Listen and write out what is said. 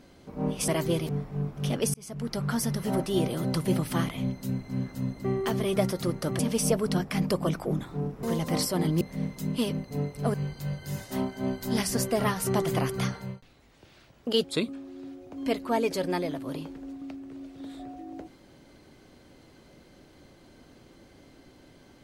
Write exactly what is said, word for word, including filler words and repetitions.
E sarà vero che avessi saputo cosa dovevo dire o dovevo fare, avrei dato tutto per se avessi avuto accanto qualcuno, quella persona al mio... E... Oh, la sosterrà a spada tratta. Git, sì? Per quale giornale lavori?